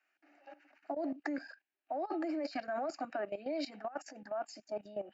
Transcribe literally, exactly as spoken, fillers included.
Отдых. Отдых на Черноморском побережье двадцать двадцать один.